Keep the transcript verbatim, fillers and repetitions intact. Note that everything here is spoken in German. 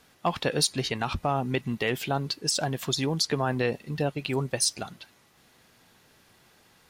Auch der östliche Nachbar Midden-Delfland ist eine Fusionsgemeinde in der Region Westland.